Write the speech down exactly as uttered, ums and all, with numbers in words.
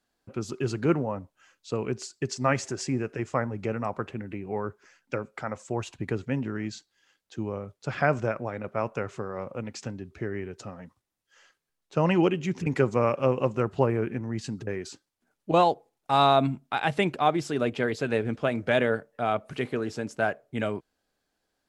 is, is a good one. So it's it's nice to see that they finally get an opportunity, or they're kind of forced because of injuries to uh, to have that lineup out there for uh, an extended period of time. Tony, what did you think of uh, of, of their play in recent days? Well, um, I think obviously, like Jerry said, they've been playing better, uh, particularly since that, you know,